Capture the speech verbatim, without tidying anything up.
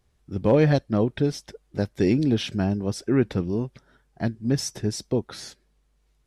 The boy had noticed that the Englishman was irritable and missed his books.